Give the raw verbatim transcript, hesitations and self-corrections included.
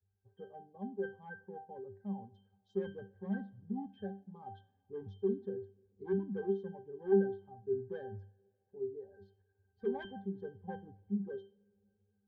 After a number of high-profile accounts served the price blue check marks reinstated, even though some of their owners have been banned for years. Celebrities and public figures